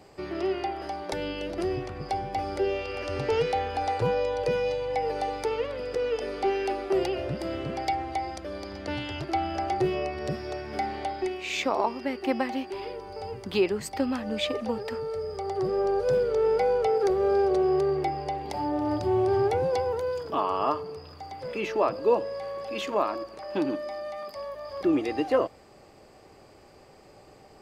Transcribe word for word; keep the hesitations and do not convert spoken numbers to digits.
সব একেবারে গেরস্থ মানুষের মতো। আহ কি স্বাদ গো, কি স্বাদ। তুমি রেঁধেছ?